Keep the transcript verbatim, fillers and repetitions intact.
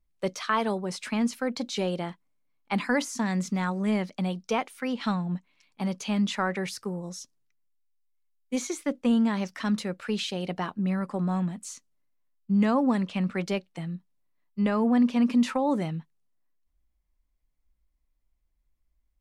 The title was transferred to Jada, and her sons now live in a debt-free home and attend charter schools. This is the thing I have come to appreciate about miracle moments. No one can predict them. No one can control them.